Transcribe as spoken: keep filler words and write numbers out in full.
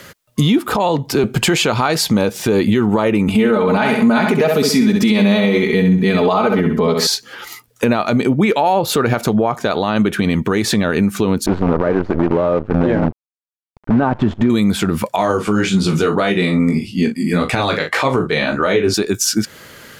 You've called uh, Patricia Highsmith uh, your writing hero, and I, I, mean, I could definitely see the D N A in, in a lot of your books. And I mean, we all sort of have to walk that line between embracing our influences and the writers that we love, and then yeah. not just doing sort of our versions of their writing, you, you know, kind of like a cover band, right? Is it, it's, it's